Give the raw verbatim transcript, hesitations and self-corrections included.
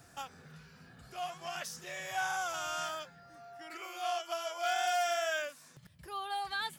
To właśnie ja! Królowa łez! Królowa